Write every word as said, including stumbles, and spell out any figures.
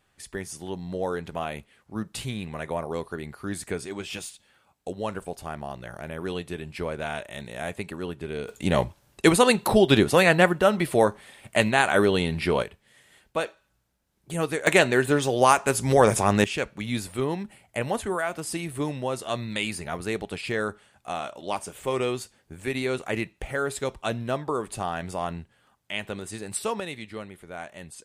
experiences a little more into my routine when I go on a Royal Caribbean cruise, because it was just a wonderful time on there, and I really did enjoy that, and I think it really did a, you know, it was something cool to do, something I'd never done before, and that I really enjoyed. But, you know, there, again, there's there's a lot that's more that's on this ship. We use Voom, and once we were out to sea, Voom was amazing. I was able to share uh, lots of photos, videos. I did Periscope a number of times on Anthem of the Seas, and so many of you joined me for that, and